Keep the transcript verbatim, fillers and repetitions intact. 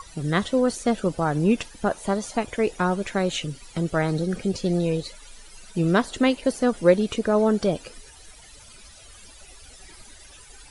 The matter was settled by mute but satisfactory arbitration, and Brandon continued, "You must make yourself ready to go on deck.